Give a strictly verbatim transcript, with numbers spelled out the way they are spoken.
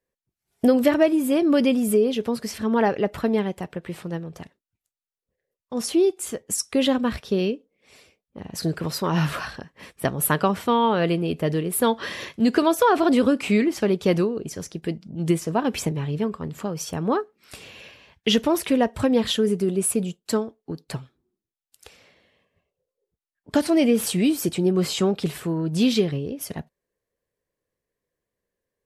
Donc verbaliser, modéliser, je pense que c'est vraiment la, la première étape la plus fondamentale. Ensuite, ce que j'ai remarqué, parce que nous commençons à avoir, nous avons cinq enfants, l'aîné est adolescent, nous commençons à avoir du recul sur les cadeaux et sur ce qui peut nous décevoir, et puis ça m'est arrivé encore une fois aussi à moi. Je pense que la première chose est de laisser du temps au temps. Quand on est déçu, c'est une émotion qu'il faut digérer, cela